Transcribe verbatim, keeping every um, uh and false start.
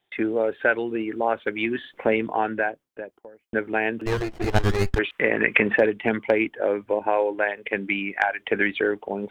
to uh, settle the loss of use claim on that, that portion of land, nearly three hundred acres, and it can set a template of uh, how land can be added to the reserve going